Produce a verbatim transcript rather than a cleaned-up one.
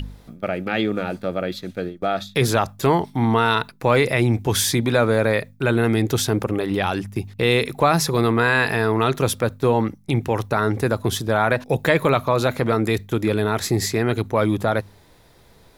avrai mai un alto, avrai sempre dei bassi. Esatto, ma poi è impossibile avere l'allenamento sempre negli alti, e qua secondo me è un altro aspetto importante da considerare. Ok, quella cosa che abbiamo detto di allenarsi insieme che può aiutare